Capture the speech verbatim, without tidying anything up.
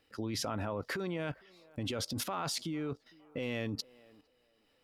Luis Angel Acuna and Justin Foscue and